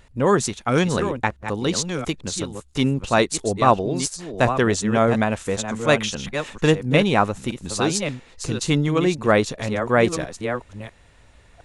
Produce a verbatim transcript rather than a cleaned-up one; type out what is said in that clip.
Nor is it only at the least thickness of thin plates or bubbles that there is no manifest reflection, but at many other thicknesses, continually greater and greater.